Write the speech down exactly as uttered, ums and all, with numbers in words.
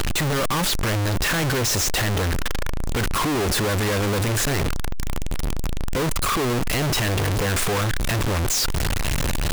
To her offspring, the tigress is tender, but cruel to every other living thing. Both cruel and tender, therefore, at once.